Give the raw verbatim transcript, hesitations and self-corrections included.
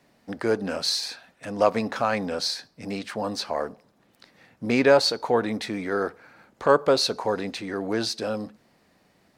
and goodness and loving kindness in each one's heart. Meet us according to your purpose, according to your wisdom,